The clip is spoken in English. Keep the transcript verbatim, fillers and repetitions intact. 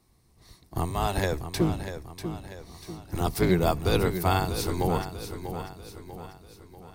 I might have two, I might have two, and I figured I better find some more.